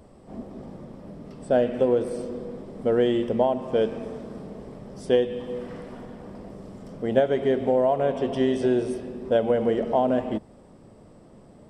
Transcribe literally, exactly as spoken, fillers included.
Saint Louis Marie de Montfort said, "We never give more honour to Jesus than when we honour his